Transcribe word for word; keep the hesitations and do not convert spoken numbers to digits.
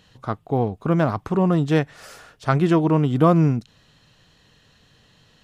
같고, 그러면 앞으로는 이제 장기적으로는 이런